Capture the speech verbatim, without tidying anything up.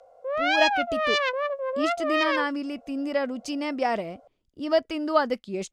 ಪೂರಾ ಕೆಟ್ಟಿತ್ತು. ಇಷ್ಟ್ ದಿನ ನಾವಿಲ್ಲಿ ತಿಂದಿರ ರುಚಿನೇ ಬ್ಯಾರೆ, ಇವತ್ತಿಂದು ಅದಕ್ ಎಷ್ಟ್